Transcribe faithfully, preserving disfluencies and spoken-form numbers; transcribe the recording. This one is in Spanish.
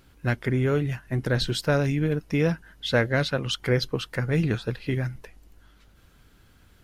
La criolla, entre asustada y divertida, se agarra a los crespos cabellos del gigante.